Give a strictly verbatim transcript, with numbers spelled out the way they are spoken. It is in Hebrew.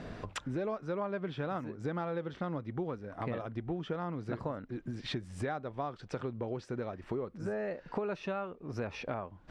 זה לא, זה לא הלבל שלנו, זה, זה מעל הלבל שלנו, הדיבור הזה, כן. אבל הדיבור שלנו זה, נכון. שזה הדבר שצריך להיות בראש סדר העדיפויות. זה, כל השאר זה השאר.